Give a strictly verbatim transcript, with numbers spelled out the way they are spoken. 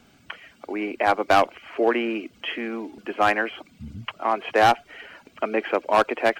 We have about forty-two designers on staff, a mix of architects